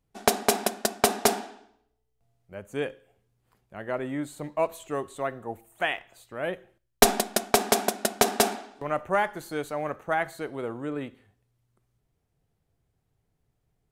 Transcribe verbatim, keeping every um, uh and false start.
That's it. Now I got to use some upstrokes so I can go fast, right? When I practice this, I want to practice it with a really